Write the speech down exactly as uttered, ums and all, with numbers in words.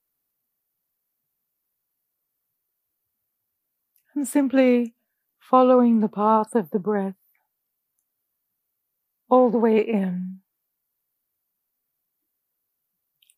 And simply following the path of the breath all the way in,